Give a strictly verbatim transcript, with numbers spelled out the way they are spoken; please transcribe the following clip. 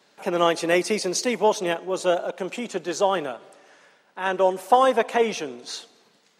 in the nineteen eighties, and Steve Wozniak was a, a computer designer. And on five occasions,